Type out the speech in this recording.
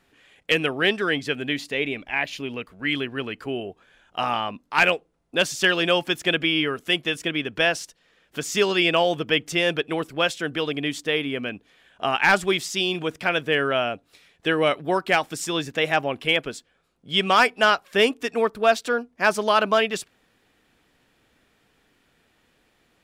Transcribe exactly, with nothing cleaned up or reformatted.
And the renderings of the new stadium actually look really, really cool. Um, I don't necessarily know if it's going to be or think that it's going to be the best facility in all of the Big Ten, but Northwestern building a new stadium. And uh, as we've seen with kind of their, uh, their uh, workout facilities that they have on campus, you might not think that Northwestern has a lot of money to spend.